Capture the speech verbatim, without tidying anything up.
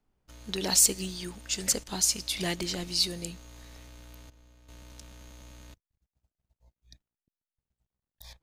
de la série You. Je ne sais pas si tu l'as déjà visionné.